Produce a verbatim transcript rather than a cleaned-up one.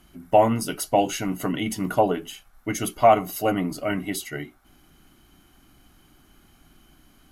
Bond's expulsion from Eton College, which was part of Fleming's own history.